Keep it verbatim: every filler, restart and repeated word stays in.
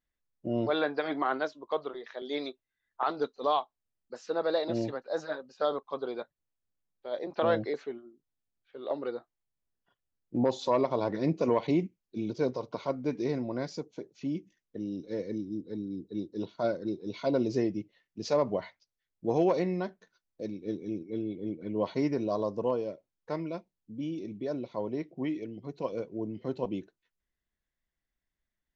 مم. ولا اندمج مع الناس بقدر يخليني عندي اطلاع، بس انا بلاقي نفسي مم. بتاذى بسبب القدر ده. فانت رايك مم. ايه في ال... في الامر ده؟ بص اقول لك على حاجه، انت الوحيد اللي تقدر تحدد ايه المناسب في في ال- ال- ال- ال- الح- الحاله اللي زي دي، لسبب واحد، وهو انك ال ال ال ال ال الوحيد اللي على درايه كامله بالبيئه اللي حواليك والمحيطه والمحيطه بيك.